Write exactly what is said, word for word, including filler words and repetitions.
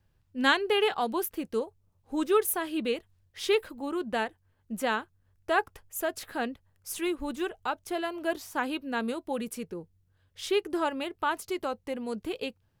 নান্দেড়ে অবস্থিত হুজুর সাহিবের শিখ গুরুদ্বার, যা তখত সচখন্ড শ্রী হুজুর আবচলনগর সাহিব নামেও পরিচিত, শিখ ধর্মের পাঁচটি তত্ত্বের মধ্যে একটি।